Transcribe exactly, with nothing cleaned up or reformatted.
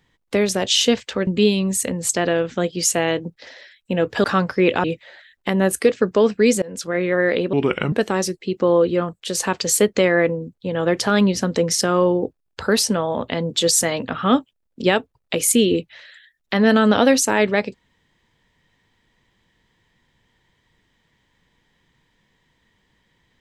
there's that shift toward beings instead of, like you said, you know, pill concrete. And that's good for both reasons, where you're able to empathize with people. You don't just have to sit there and, you know, they're telling you something so personal and just saying, uh-huh, yep, I see. And then on the other side, recognize